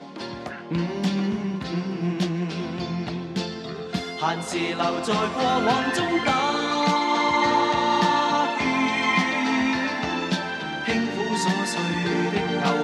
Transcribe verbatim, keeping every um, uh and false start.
閒時留在過往中打圈，輕撫瑣碎的舊